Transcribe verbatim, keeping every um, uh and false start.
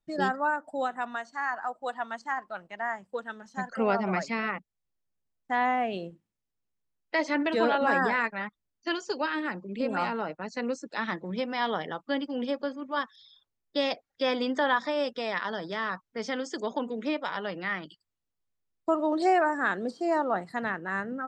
ที่ร้านว่าครัวธรรมชาติเอาครัวธรรมชาติก่อนก็ได้ครัวธรรมชาติครัวธรรมชาติใช่แต่ฉันเป็นคนอร่อยยากนะฉันรู้สึกว่าอาหารกรุงเทพไม่อร่อยปะฉันรู้สึกอาหารกรุงเทพไม่อร่อยแล้วเพื่อนที่กรุงเทพก็พูดว่าแกแกลิ้นจระเข้แกอร่อยยากแต่ฉันรู้สึกว่าคนกรุงเทพอะอร่อยง่ายคนกรุงเทพอาหารไม่ใช่อร่อยขนาดนั้น